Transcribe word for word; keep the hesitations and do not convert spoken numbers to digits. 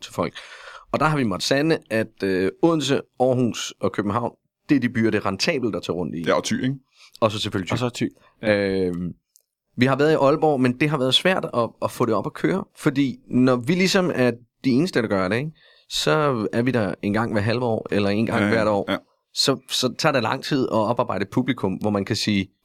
til folk. Og der har vi måttet sande, at øh, Odense, Aarhus og København, det er de byer, det er rentabelt at tage rundt i. Det er jo Thy, ikke? Og så selvfølgelig Thy. Og så Thy. Ja. Øh, vi har været i Aalborg, men det har været svært at, at få det op at køre, fordi når vi ligesom er de eneste, der gør det, ikke? Så er vi der en gang hver halve år, eller en gang ja, hvert år. Ja. Så, så tager det lang tid at oparbejde et publikum, hvor man kan sige,